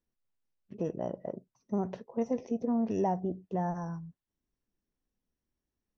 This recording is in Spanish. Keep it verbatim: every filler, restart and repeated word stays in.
la- la- no recuerdo el título, la, vi- la,